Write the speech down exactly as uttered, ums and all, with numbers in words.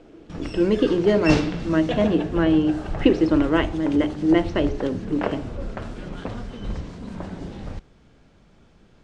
To make it easier, my my can is, my crisp is on the right, my left left side is the blue can.